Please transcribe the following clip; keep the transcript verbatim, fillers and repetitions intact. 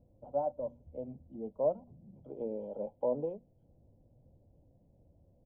datos en I D E C O R, eh, responde.